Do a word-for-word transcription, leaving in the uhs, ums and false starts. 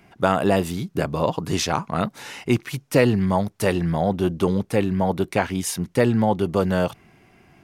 Ben, la vie, d'abord, déjà, hein, et puis tellement, tellement de dons, tellement de charisme, tellement de bonheur.